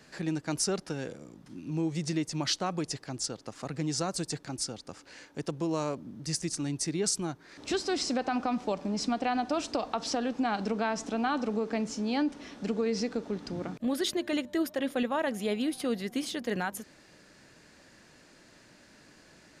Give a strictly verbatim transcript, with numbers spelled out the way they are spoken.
Ехали на концерты, мы увидели эти масштабы этих концертов, организацию этих концертов. Это было действительно интересно. Чувствуешь себя там комфортно, несмотря на то, что абсолютно другая страна, другой континент, другой язык и культура. Музичний колектив «Старий фольварок» з'явився у дві тисячі тринадцятому.